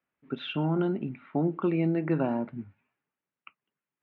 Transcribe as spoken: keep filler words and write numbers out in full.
Personen yn fonkeljende gewaden.